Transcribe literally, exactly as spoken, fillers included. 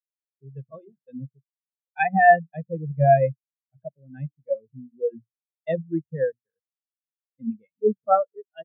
Oh yeah, I had I played with a guy a couple of nights ago who was every character in the game. It was probably, I